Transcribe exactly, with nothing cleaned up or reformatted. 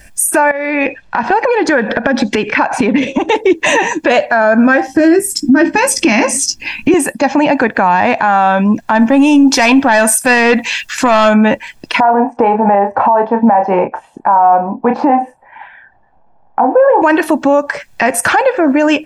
So I feel like I'm going to do a, a bunch of deep cuts here, but uh, my first my first guest is definitely a good guy. Um, I'm bringing Jane Brailsford from Carolyn Stevermer's College of Magics, um, which is a really wonderful book. It's kind of a really